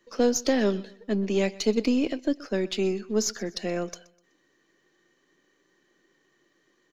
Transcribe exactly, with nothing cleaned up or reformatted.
closed down and the activity of the clergy was curtailed.